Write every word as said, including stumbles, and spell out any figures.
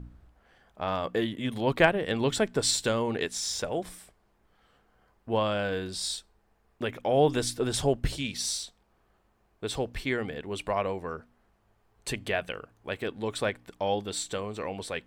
Uh, it, you look at it, and it looks like the stone itself was, like, all this this whole piece, this whole pyramid was brought over together. Like, it looks like all the stones are almost like